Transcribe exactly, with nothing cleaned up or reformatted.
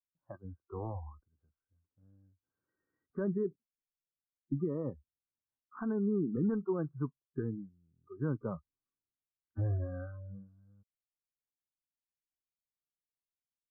Heaven's Door 들으셨어요. 네. 그러니까 이제 이게 한음이 몇 년 동안 지속된 거죠. 그러니까 네.